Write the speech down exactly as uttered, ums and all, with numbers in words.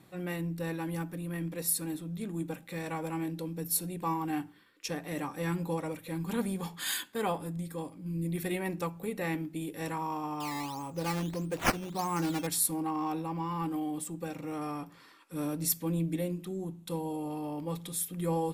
Realmente la mia prima impressione su di lui perché era veramente un pezzo di pane, cioè era e ancora perché è ancora vivo, però eh, dico in riferimento a quei tempi era veramente un pezzo di pane, una persona alla mano, super eh, eh, disponibile in tutto, molto studioso.